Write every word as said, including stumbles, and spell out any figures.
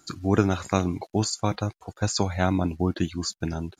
wurde nach seinem Großvater Professor Hermann Vultejus benannt.